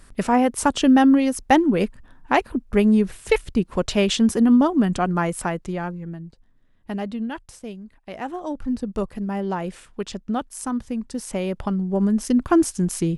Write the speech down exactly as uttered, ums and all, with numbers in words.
If I had such a memory as Benwick, I could bring you fifty quotations in a moment on my side the argument. And I do not think I ever opened a book in my life which had not something to say upon woman's inconstancy.